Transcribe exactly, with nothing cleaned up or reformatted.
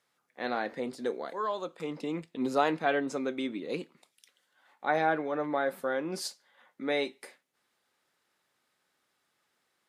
and I painted it white. For all the painting and design patterns on the B B eight, I had one of my friends make